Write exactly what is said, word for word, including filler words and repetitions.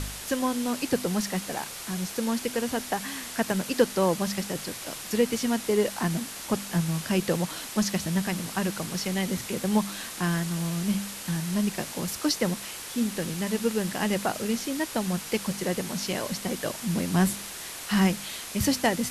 質問の意図ともしかしたらあの質問してくださった方の意図ともしかしたらちょっとずれてしまっているあのこあの回答ももしかしたら中にもあるかもしれないですけれども、あの、ね、あの何かこう少しでもヒントになる部分があれば嬉しいなと思ってこちらでもシェアをしたいと思います。はい、えそしたらです